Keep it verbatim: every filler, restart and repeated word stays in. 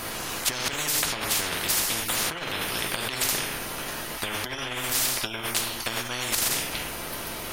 Japanese culture is incredibly addictive. Their buildings look amazing.